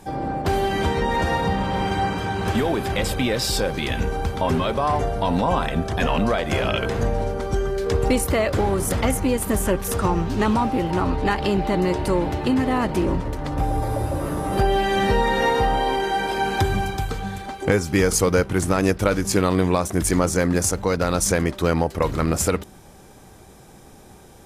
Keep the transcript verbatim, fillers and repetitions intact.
You're with S B S Serbian on mobile, online and on radio. Vi ste uz S B S na srpskom, na mobilnom, na internetu i na radiju. S B S odaje priznanje tradicionalnim vlasnicima zemlje sa koje danas emitujemo program na srpskom.